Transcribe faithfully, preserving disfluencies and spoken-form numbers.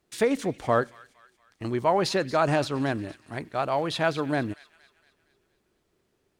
faithful part, and we've always said God has a remnant, right? God always has a remnant.